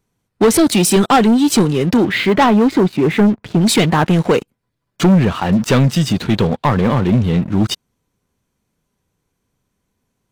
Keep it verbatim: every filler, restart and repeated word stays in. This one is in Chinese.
我校举行二零一九年度十大优秀学生评选答辩会。中日韩将积极推动二零二零年如期